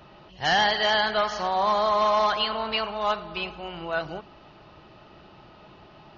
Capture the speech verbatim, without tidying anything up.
هذا بصائر من ربكم وهدى